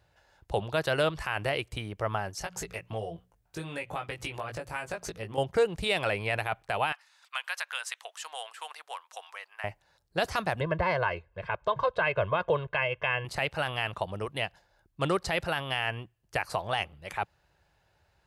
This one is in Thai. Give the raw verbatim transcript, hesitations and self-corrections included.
ผมก็จะเริ่มทานได้อีกทีประมาณสักสิบเอ็ดโมงซึ่งในความเป็นจริงผมจะทานสักสิบเอ็ดโมงครึ่งเที่ยงอะไรเงี้ยนะครับแต่ว่ามันก็จะเกินสิบหกชั่วโมงช่วงที่บ่นผมเว้นนะแล้วทำแบบนี้มันได้อะไรนะครับต้องเข้าใจก่อนว่ากลไกการใช้พลังงานของมนุษย์เนี่ยมนุษย์ใช้พลังงานจากสองแหล่งนะครับ